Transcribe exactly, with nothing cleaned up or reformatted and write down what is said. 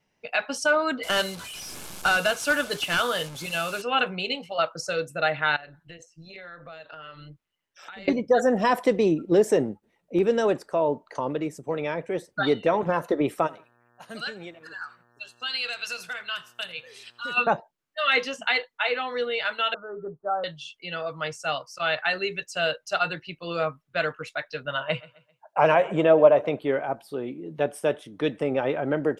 episode, and uh, that's sort of the challenge, you know. There's a lot of meaningful episodes that I had this year, but um, I, it doesn't have to be. Listen, even though it's called comedy supporting actress, right. you don't have to be funny. Well, I mean, you know, there's plenty of episodes where I'm not funny. Um, no, I just I I don't really. I'm not a very good judge, you know, of myself. So I, I leave it to to other people who have better perspective than I. And I, you know what, I think you're absolutely, that's such a good thing. I, I remember